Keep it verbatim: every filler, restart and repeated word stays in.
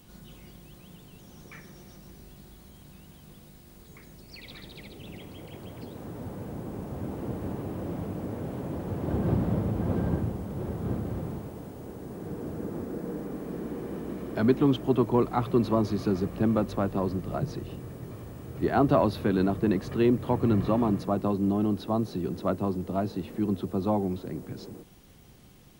Ermittlungsprotokoll achtundzwanzigster September zweitausenddreißig. Die Ernteausfälle nach den extrem trockenen Sommern zweitausendneunundzwanzig und zweitausenddreißig führen zu Versorgungsengpässen.